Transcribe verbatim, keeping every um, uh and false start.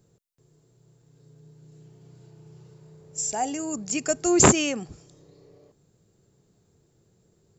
салют дико тусим